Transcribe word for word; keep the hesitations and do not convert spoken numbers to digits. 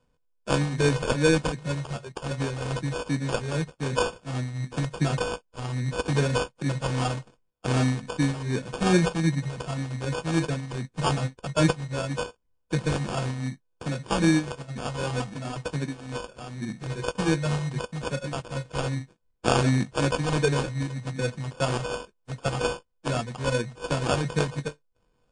Um, there's a little bit of contact with the students related um, to class um, students students online um, to apply to the different kinds of related and the kind of advising them different um, kind of studies and other you know, activities um, in the student level, the key setting up like um, um, and if you know that you're using the myself, myself, yeah, the good. So I would say